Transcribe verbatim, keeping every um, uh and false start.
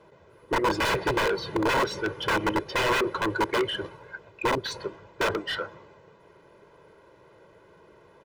He was Nicholas who ministered to a Unitarian congregation at Lympstone, Devonshire.